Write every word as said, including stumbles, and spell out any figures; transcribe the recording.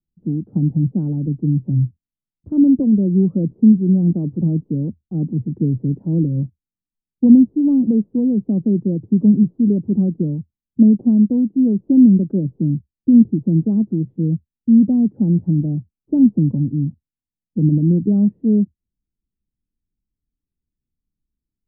族传承下来的精神。他们懂得如何亲自酿造葡萄酒，而不是追随潮流。我们希望为所有消费者提供一系列葡萄酒，每款都具有鲜明的个性，并体现家族式一代传承的匠心工艺。我们的目标是